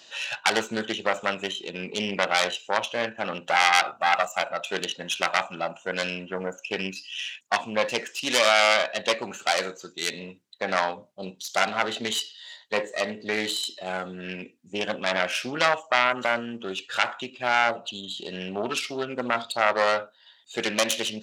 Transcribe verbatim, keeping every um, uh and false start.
Alles Mögliche, was man sich im Innenbereich vorstellen kann und da war das halt natürlich 'nen Schlaraffenland für 'nen junges Kind, auf 'ne textile Entdeckungsreise zu gehen, genau. Und dann habe ich mich letztendlich, ähm, während meiner Schullaufbahn dann durch Praktika, die ich in Modeschulen gemacht habe, für den menschlichen